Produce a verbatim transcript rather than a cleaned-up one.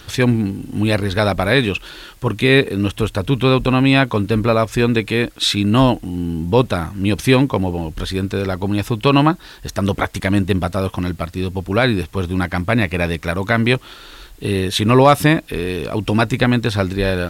opción muy arriesgada para ellos, porque nuestro Estatuto de Autonomía contempla la opción de que si no mmm, vota mi opción como presidente de la comunidad autónoma, estando prácticamente empatados con el Partido Popular y después de una campaña que era de claro cambio, Eh, si no lo hace, eh, automáticamente saldría